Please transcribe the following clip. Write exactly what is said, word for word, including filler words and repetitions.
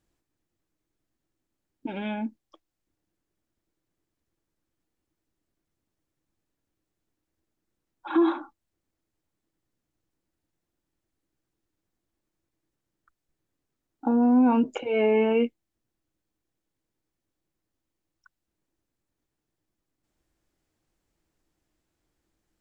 Mm-mm. Hah, oh, oke.